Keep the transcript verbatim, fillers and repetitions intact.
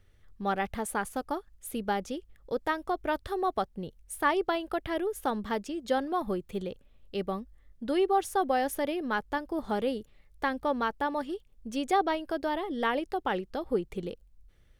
ମରାଠା ଶାସକ ଶିବାଜୀ ଓ ତାଙ୍କ ପ୍ରଥମ ପତ୍ନୀ ସାଇବାଈଙ୍କଠାରୁ ସମ୍ଭାଜୀ ଜନ୍ମ ହୋଇଥିଲେ ଏବଂ ଦୁଇ ବର୍ଷ ବୟସରେ ମାତାଙ୍କୁ ହରେଇ ତାଙ୍କ ମାତାମହୀ ଜିଜାବାଈଙ୍କ ଦ୍ୱାରା ଲାଳିତ ପାଳିତ ହୋଇଥିଲେ।